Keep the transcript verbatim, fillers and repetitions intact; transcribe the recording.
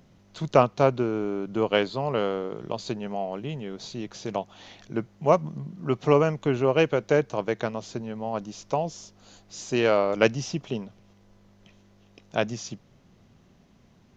tout un tas de, de raisons, le- l'enseignement en ligne est aussi excellent. Le, moi, le problème que j'aurais peut-être avec un enseignement à distance, c'est euh, la discipline. La discipline.